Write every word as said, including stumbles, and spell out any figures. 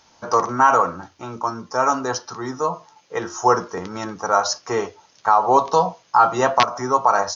Retornaron, encontraron destruido el fuerte, mientras que Caboto había partido para St.